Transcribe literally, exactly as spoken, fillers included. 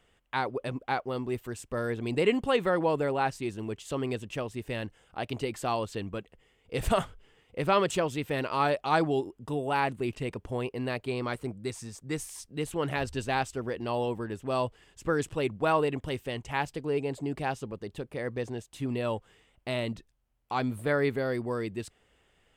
at at Wembley for Spurs. I mean, they didn't play very well there last season, which is something as a Chelsea fan I can take solace in. But if I, if I'm a Chelsea fan, I, I will gladly take a point in that game. I think this is this this one has disaster written all over it as well. Spurs played well. They didn't play fantastically against Newcastle, but they took care of business two nil. And I'm very, very worried this